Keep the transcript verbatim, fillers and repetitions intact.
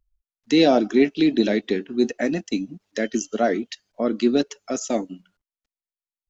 They are greatly delighted with anything that is bright or giveth a sound.